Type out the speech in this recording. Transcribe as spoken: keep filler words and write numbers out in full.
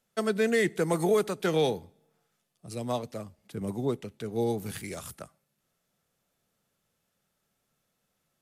המדינית, תמגרו את הטרור. אז אמרת, תמגרו את הטרור וחייכת.